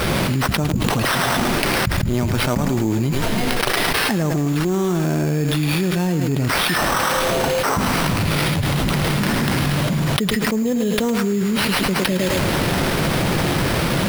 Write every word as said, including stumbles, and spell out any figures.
l'histoire de pourquoi ça. Et on peut savoir d'où vous venez? Alors on vient euh, du Jura et de la Suisse. Depuis combien de temps jouez-vous ce spectacle?